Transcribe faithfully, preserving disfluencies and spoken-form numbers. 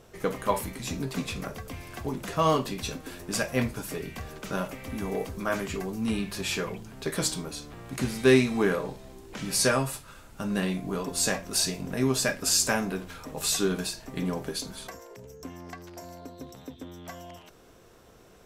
pick up a coffee, because you can teach them that. What you can't teach them is that empathy that your manager will need to show to customers, because they will, yourself, and they will set the scene. They will set the standard of service in your business.